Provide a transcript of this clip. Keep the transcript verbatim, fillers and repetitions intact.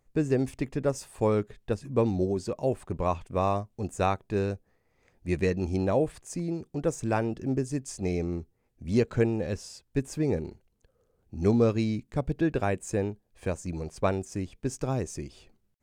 besänftigte das Volk, das über Mose aufgebracht war, und sagte: Wir werden hinaufziehen und das Land in Besitz nehmen, wir können es bezwingen. Numeri Kapitel dreizehn, Vers siebenundzwanzig bis dreißig.